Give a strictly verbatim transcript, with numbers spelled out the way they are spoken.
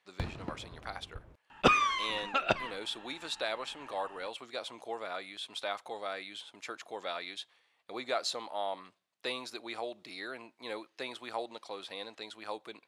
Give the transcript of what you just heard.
the vision of our senior pastor. And, you know, so we've established some guardrails. We've got some core values, some staff core values, some church core values, and we've got some um, things that we hold dear, and, you know, things we hold in the closed hand and things we hope in,